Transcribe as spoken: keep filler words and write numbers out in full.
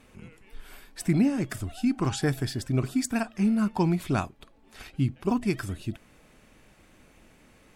Στη νέα εκδοχή προσέθεσε στην ορχήστρα ένα ακόμη φλάουτ. Η πρώτη εκδοχή